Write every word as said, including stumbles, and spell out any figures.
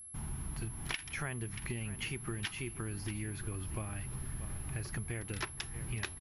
the trend of getting cheaper and cheaper as the years goes by, as compared to, you know,